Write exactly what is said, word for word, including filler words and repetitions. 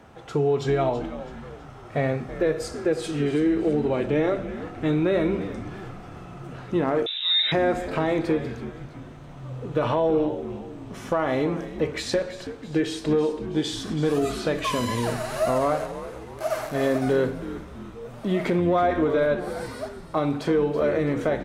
towards the old. And that's, that's what you do all the way down. And then, you know, have painted the whole frame except this little, this middle section here, all right? And uh, you can wait with that until, uh, and in fact,